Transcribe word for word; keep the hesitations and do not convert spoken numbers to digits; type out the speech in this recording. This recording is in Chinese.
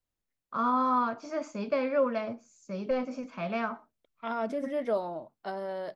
哦，就是谁的肉嘞？谁的这些材料？啊，就是这种呃